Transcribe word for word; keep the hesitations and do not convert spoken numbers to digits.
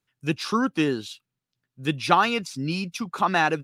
The truth is, the Giants need to come out of